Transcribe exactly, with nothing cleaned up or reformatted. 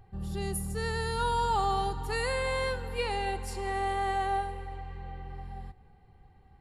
Wszyscy o tym wiecie.